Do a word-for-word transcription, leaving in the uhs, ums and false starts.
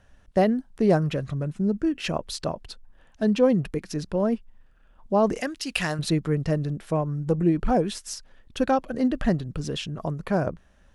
Then the young gentleman from the boot shop stopped, and joined Bix's boy, while the empty can superintendent from the Blue Posts took up an independent position on the curb.